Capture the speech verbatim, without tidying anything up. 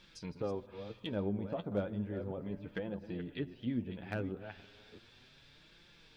And so, you know, when we talk about injuries and what it means for fantasy, it's huge, and it has